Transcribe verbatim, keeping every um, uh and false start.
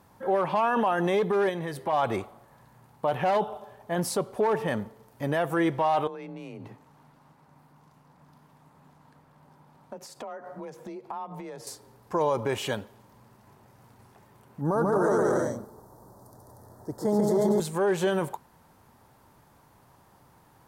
or harm our neighbor in his body, but help and support him in every bodily need. Let's start with the obvious prohibition. Murdering. The King James Version of